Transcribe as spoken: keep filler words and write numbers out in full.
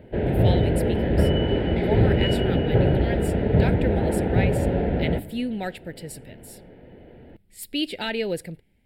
The following speakers: former astronaut Wendy Lawrence, Doctor Melissa Rice, and a few March participants. Speech audio was completed.